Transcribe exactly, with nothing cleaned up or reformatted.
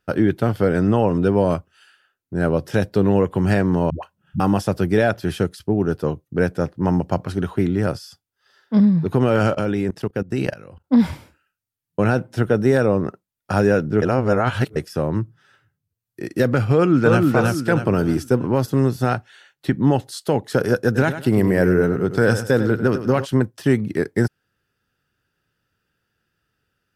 utanför en norm. Det var när jag var tretton år och kom hem och mamma satt och grät vid köksbordet och berättade att mamma och pappa skulle skiljas. Mm. Då kom jag och höll i en Trocadero. Mm. Och den här Trocaderon hade jag druckit över liksom. Jag behöll den här flaskan på något vis. Det var som en sån här typ måttstock. Så jag, jag drack inget mer ur den. Utan jag ställde, det, det var som en trygg... En